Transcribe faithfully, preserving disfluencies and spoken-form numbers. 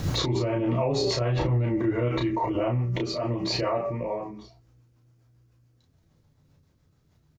Zu seinen Auszeichnungen gehört die Collane des Annunziatenordens.